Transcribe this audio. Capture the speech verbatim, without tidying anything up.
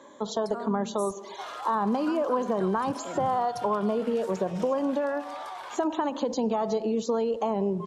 show the commercials. Uh, maybe it was a knife set, or maybe it was a blender, some kind of kitchen gadget usually, and